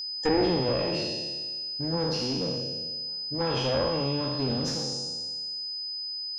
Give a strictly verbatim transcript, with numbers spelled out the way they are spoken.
Três mulheres, uma antiga, uma jovem e uma criança.